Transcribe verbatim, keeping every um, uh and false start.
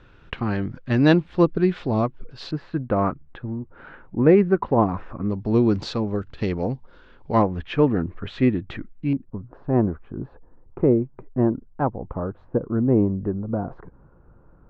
time, and then flippity-flop assisted Dot to lay the cloth on the blue and silver table, while the children proceeded to eat of the sandwiches, cake, and apple tarts that remained in the basket.